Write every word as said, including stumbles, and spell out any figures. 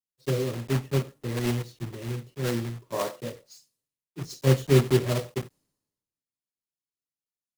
undertook various humanitarian projects, especially to help the